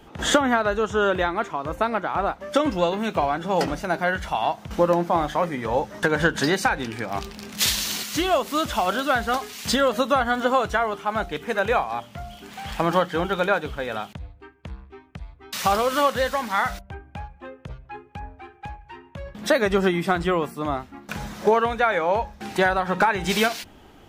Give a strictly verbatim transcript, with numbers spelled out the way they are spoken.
剩下的就是两个炒的，三个炸的。蒸煮的东西搞完之后，我们现在开始炒。锅中放了少许油，这个是直接下进去啊。鸡肉丝炒至断生，鸡肉丝断生之后，加入他们给配的料啊。他们说只用这个料就可以了。炒熟之后直接装盘。这个就是鱼香鸡肉丝吗？锅中加油，接着倒是咖喱鸡丁。